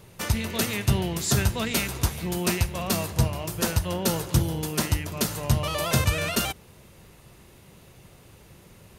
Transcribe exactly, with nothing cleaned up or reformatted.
Timoim nu se mojim, tu ima babe, no tu ima babe.